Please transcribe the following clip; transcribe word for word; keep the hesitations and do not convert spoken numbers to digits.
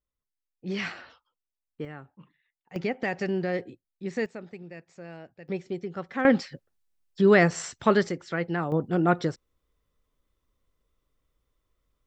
Yeah, yeah, I get that. And uh, you said something that uh, that makes me think of current U S politics right now, no- not just